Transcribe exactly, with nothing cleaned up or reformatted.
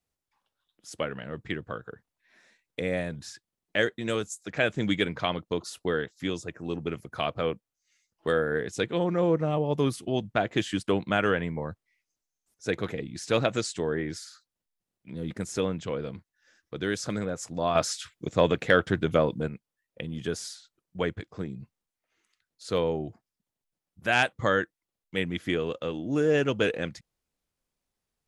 Spider-Man or Peter Parker. And, you know, it's the kind of thing we get in comic books where it feels like a little bit of a cop-out, where it's like, oh, no, now all those old back issues don't matter anymore. It's like, okay, you still have the stories, you know, you can still enjoy them, but there is something that's lost with all the character development, and you just wipe it clean. So that part made me feel a little bit empty.